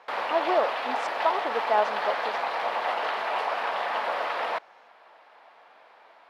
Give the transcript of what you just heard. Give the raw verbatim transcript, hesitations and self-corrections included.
I will, in spite of a thousand doctors.